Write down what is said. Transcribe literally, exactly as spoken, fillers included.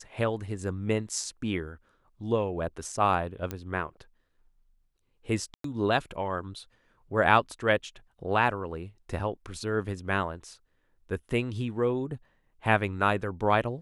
held his immense spear low at the side of his mount. His two left arms were outstretched laterally to help preserve his balance, the thing he rode having neither bridle